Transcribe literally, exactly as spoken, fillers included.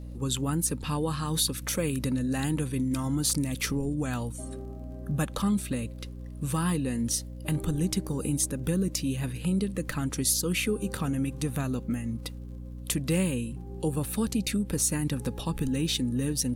was once a powerhouse of trade and a land of enormous natural wealth. But conflict, violence, and political instability have hindered the country's socio-economic development. Today, over forty-two percent of the population lives in